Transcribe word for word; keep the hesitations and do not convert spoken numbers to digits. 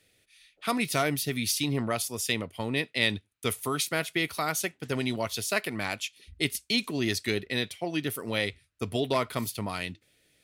How many times have you seen him wrestle the same opponent and the first match be a classic, but then when you watch the second match, it's equally as good in a totally different way? The Bulldog comes to mind.